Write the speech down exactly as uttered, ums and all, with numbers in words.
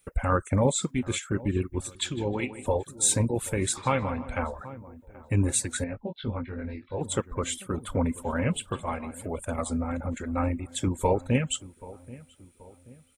The power can also be distributed with two oh eight volt single-phase highline power. In this example, two hundred eight volts are pushed through twenty-four amps, providing four thousand nine hundred ninety-two volt amps.